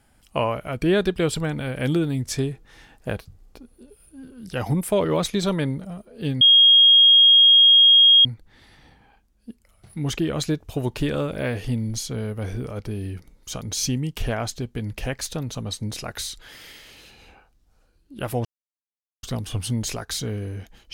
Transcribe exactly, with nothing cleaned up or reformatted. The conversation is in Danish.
Og, og det her, det bliver jo simpelthen anledning til, at ja, hun får jo også ligesom en, en måske også lidt provokeret af hendes, hvad hedder det, sådan semi-kæreste Ben Caxton, som er sådan en slags, jeg forestiller ham som sådan en slags øh,